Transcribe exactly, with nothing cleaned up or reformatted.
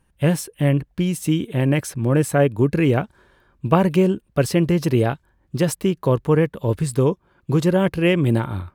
S and P C ᱮᱱ X ᱢᱚᱲᱮᱥᱟᱭ ᱜᱩᱴ ᱨᱮᱭᱟᱜ ᱵᱟᱨᱜᱮᱞ ᱯᱟᱨᱥᱮᱱᱴᱮᱡᱽ ᱨᱮᱭᱟᱜ ᱡᱟᱹᱥᱛᱤ ᱠᱚᱨᱯᱳᱨᱮᱴ ᱚᱯᱷᱤᱥ ᱫᱚ ᱜᱩᱡᱨᱟᱴ ᱨᱮ ᱢᱮᱱᱟᱜᱼᱟ ᱾